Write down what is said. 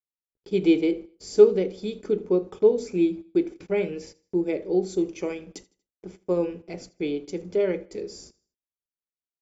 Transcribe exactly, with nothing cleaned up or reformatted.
He did it so that he could work closely with friends who had also joined the firm as creative directors.